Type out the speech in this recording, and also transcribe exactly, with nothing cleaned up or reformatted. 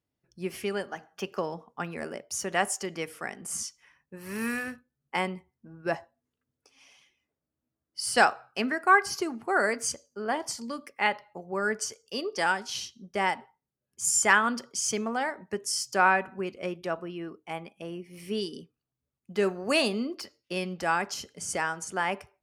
you feel it like tickle on your lips. So that's the difference. V and v. So in regards to words, let's look at words in Dutch that sound similar but start with a W and a V. The wind in Dutch sounds like